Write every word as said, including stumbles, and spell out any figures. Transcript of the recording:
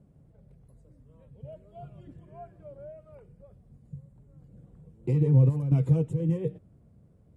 Idemo dole na kačenje.